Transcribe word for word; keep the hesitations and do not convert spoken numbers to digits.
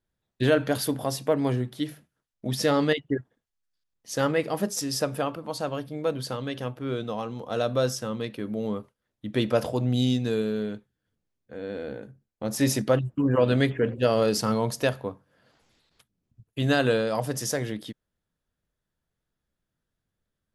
Déjà, le perso principal, moi, je kiffe. Où c'est un mec. C'est un mec. En fait, c'est- ça me fait un peu penser à Breaking Bad, où c'est un mec un peu. euh, normalement, à la base, c'est un mec. euh, bon, euh, il paye pas trop de mine. euh, euh, enfin, tu sais, c'est pas du tout le genre de mec, tu vas te dire, euh, c'est un gangster, quoi. Au final, euh, en fait, c'est ça que je kiffe.